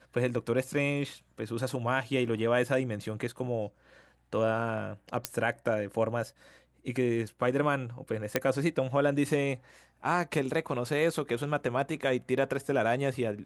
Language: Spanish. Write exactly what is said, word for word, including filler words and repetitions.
pues el Doctor Strange pues usa su magia y lo lleva a esa dimensión que es como toda abstracta de formas y que Spider-Man, o pues en este caso sí, Tom Holland dice, ah, que él reconoce eso, que eso es matemática y tira tres telarañas y al-